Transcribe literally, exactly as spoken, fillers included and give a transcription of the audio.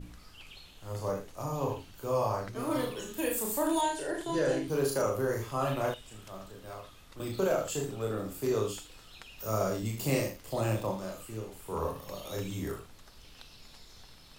I was like, oh, God. You want to put it for fertilizer or something? Yeah, you put it's got a very high nitrogen content. Now, when you put out chicken litter in the fields, uh, you can't plant on that field for a, a year.